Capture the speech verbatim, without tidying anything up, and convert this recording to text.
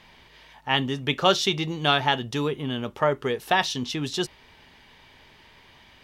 And because she didn't know how to do it in an appropriate fashion, she was just